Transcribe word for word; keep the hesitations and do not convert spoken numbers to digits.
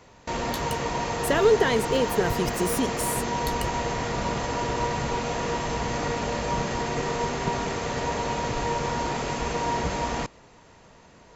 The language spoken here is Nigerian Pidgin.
seven times eight na fifty-six.